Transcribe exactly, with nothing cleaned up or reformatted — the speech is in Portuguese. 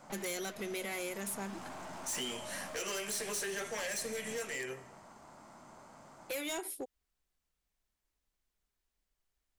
dela, a primeira era, sabe? Sim. Eu não lembro se você já conhece o Rio de Janeiro. Eu já fui.